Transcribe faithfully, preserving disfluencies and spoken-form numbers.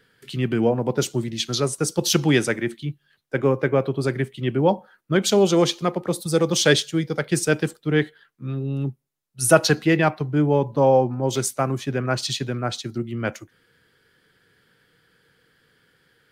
nie było, no bo też mówiliśmy, że AZS potrzebuje zagrywki, tego, tego atutu zagrywki nie było, no i przełożyło się to na po prostu zero do sześciu i to takie sety, w których mm, zaczepienia to było do może stanu siedemnaście siedemnaście w drugim meczu.